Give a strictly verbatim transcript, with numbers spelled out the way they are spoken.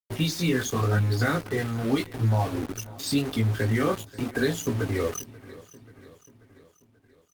L'edifici és organitzat en vuit mòduls, cinc inferiors i tres superiors.